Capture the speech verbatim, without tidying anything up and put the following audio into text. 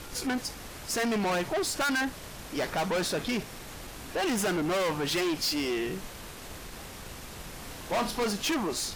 Sammy morre com o Stunner. E acabou isso aqui. Feliz ano novo, gente. Pontos positivos.